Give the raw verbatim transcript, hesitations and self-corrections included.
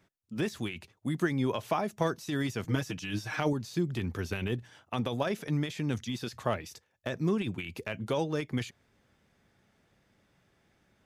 This week, we bring you a five-part series of messages Howard Sugden presented on the life and mission of Jesus Christ at Moody Week at Gull Lake, Michigan.